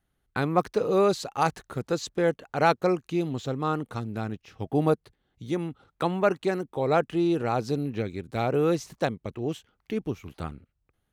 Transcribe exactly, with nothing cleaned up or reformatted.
امہِ وقتہٕ ٲس اتھ خٕطس پیٹھ اراکل کہِ مُسلمان خاندانٕچ حکوٗمت، یِم کننور کٮ۪ن کولاٹری رازن جٲگیردار ٲسۍ تہٕ تمہِ پتہٕ اوس ٹیپو سلطان۔